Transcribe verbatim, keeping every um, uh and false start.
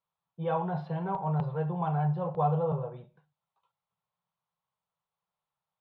Hi ha una escena on es ret homenatge al quadre de David.